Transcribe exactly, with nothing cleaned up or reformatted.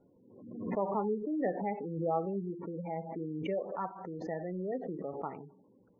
For committing the theft involving his he has been jailed up to seven years with a fine.